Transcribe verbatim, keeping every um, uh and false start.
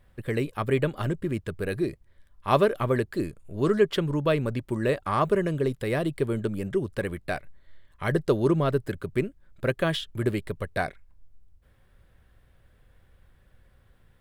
களை அவரிடம் அனுப்பி வைத்த பிறகு, அவர் அவளுக்கு ஒரு லட்சம் ரூபாய் மதிப்புள்ள ஆபரணங்களைத் தயாரிக்க வேண்டும் என்று உத்தரவிட்டார், அடுத்த ஒரு மாதத்திற்குப் பின் பிரகாஷ் விடுவிக்கப்பட்டார்.